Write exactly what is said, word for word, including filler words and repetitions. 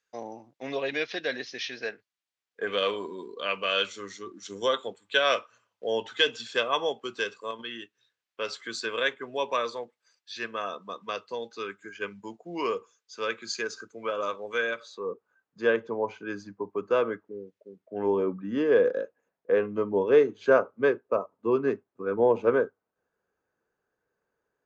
On on aurait mieux fait de la laisser chez elle. Et bah, heu, ah bah, je je je vois qu'en tout cas en tout cas différemment peut-être, hein, mais parce que c'est vrai que moi, par exemple, j'ai ma ma ma tante, heu, que j'aime beaucoup, heu, c'est vrai que si elle serait tombée à la renverse, heu, directement chez les hippopotames et qu'on qu'on qu'on l'aurait oubliée, elle elle ne m'aurait jamais pardonné, vraiment jamais.